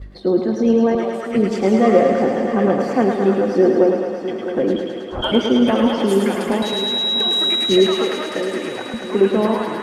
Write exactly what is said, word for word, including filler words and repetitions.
说，就是因为以前的人可能他们看书就是为了可以开心当初开始知识真理，比如说。